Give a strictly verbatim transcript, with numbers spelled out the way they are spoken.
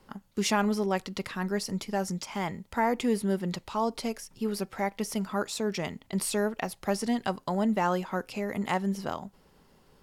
Bouchon was elected to Congress in two thousand ten. Prior to his move into politics, he was a practicing heart surgeon and served as president of Owen Valley Heart Care in Evansville.